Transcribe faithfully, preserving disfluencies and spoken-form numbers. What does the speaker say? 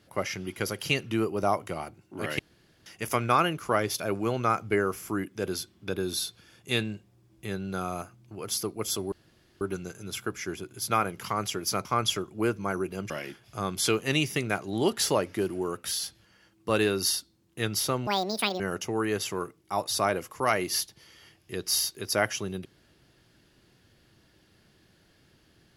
question because I can't do it without God. Right. I can't, if I'm not in Christ, I will not bear fruit that is that is in in uh, what's the what's the word in the in the scriptures? It's not in concert. It's not concert with my redemption. Right. Um, so anything that looks like good works, but is in some way me trying to be meritorious or outside of Christ, it's it's actually an